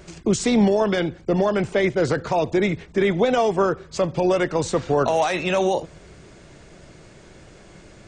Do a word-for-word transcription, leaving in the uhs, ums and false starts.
who see Mormon, the Mormon faith as a cult? Did he, did he win over some political support? Oh, I, you know, well...